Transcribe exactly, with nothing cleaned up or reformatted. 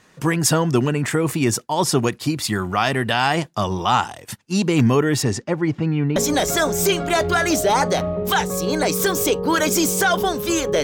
Brings home the winning trophy is also what keeps your ride or die alive. eBay Motors has everything you need. Vacinação sempre atualizada. Vacinas são seguras e salvam vidas.